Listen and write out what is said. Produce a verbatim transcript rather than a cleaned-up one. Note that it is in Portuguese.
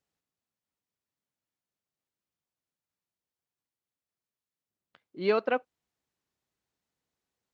E outra